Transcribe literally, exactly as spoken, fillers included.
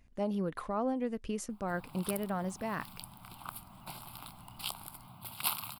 Then he would crawl under the piece of bark and get it on his back.